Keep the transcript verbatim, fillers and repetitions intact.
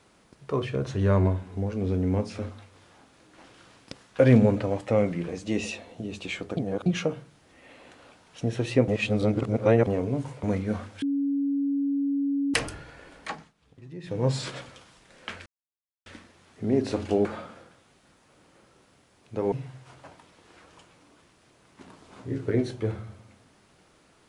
Получается яма. Можно заниматься ремонтом автомобиля. Здесь есть еще такая ниша с не совсем понятным, но мы ее... Здесь у нас имеется пол. И в принципе